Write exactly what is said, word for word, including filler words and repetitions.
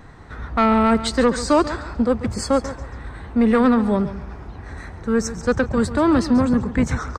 четырёхсот до пятисот миллионов вон. То есть за такую стоимость можно купить